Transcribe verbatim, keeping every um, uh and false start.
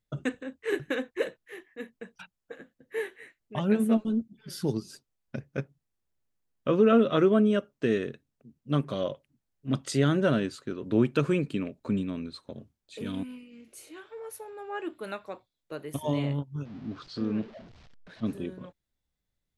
なんかそう、アルバニ、うん。そうです。アブラ、アルバニアって、なんか、まあ、治安じゃないですけど、どういった雰囲気の国なんですか？え治安。ー、治安はそんな悪くなかったでああ、すね。はい。もう普通の、うん、普なんていうか、通の。